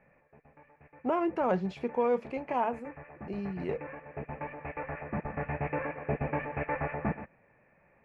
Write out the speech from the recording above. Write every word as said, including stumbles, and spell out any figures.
Não, então, a gente ficou, eu fiquei em casa e